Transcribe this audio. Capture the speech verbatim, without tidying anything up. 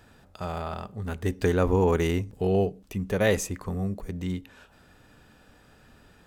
uh, un addetto ai lavori o ti interessi comunque di